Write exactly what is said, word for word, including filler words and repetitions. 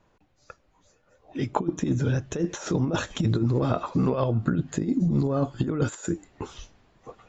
Les côtés de la tête sont marqués de noir noir bleuté ou noir violacé.